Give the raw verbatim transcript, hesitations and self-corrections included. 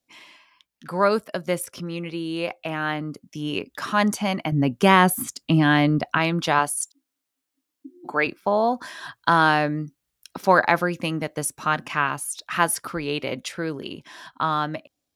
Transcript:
growth of this community and the content and the guest. And I'm just grateful um, for everything that this podcast has created, truly. Um,